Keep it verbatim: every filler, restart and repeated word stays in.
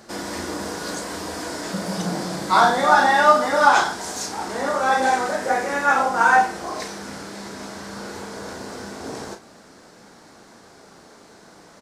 À, nếu mà nếu nếu mà nếu đây đây mà tất cả cái là không phải.